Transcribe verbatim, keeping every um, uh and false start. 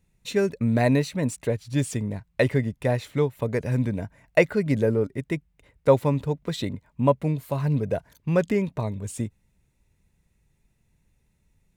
financial management ꯁ꯭ꯇ꯭ꯔꯦꯇꯦꯖꯤꯁꯤꯡꯅ ꯑꯩꯈꯣꯏꯒꯤ cash flow ꯐꯒꯠꯍꯟꯗꯨꯅ ꯑꯩꯈꯣꯏꯒꯤ ꯂꯂꯣꯜ-ꯏꯇꯤꯛ ꯇꯧꯐꯝ ꯊꯣꯛꯄꯁꯤꯡ ꯃꯄꯨꯡ ꯐꯥꯍꯟꯕꯗ ꯃꯇꯦꯡ ꯄꯥꯡꯕꯁꯤ